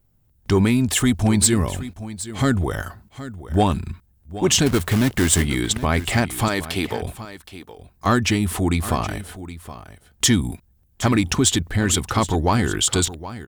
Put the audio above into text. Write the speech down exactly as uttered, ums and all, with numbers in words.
Domain three point zero. Hardware. one. Which type of connectors are used by Cat five cable? R J forty-five. two. How many twisted pairs of copper wires does